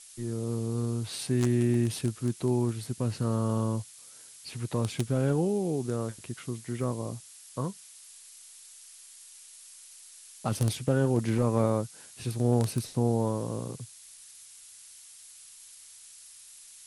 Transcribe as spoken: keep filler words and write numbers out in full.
Et euh, c'est c'est plutôt, je sais pas, c'est un c'est plutôt un super-héros ou bien quelque chose du genre, euh, hein? Ah, c'est un super-héros du genre, euh, c'est son c'est son euh,